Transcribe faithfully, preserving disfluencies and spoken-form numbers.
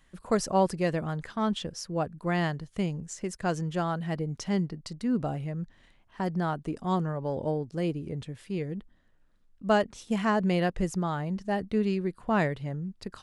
of course altogether unconscious what grand things his cousin John had intended to do by him, had not the honourable old lady interfered. But he had made up his mind that duty required him to